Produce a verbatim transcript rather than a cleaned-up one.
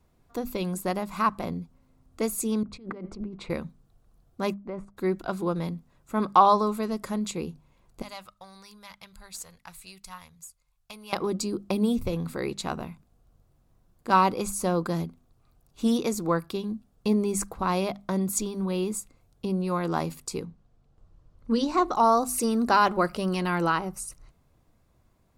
the things that have happened that seem too good to be true, like this group of women from all over the country that have only met in person a few times and yet would do anything for each other. God is so good. He is working in these quiet, unseen ways in your life too. We have all seen God working in our lives.